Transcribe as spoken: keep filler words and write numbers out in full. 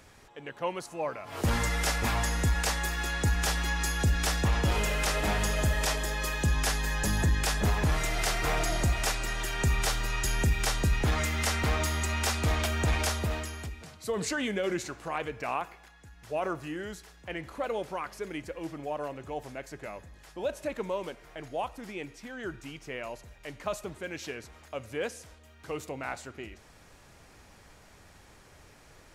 in Nokomis, Florida. So I'm sure you noticed your private dock, water views, and incredible proximity to open water on the Gulf of Mexico. But let's take a moment and walk through the interior details and custom finishes of this coastal masterpiece.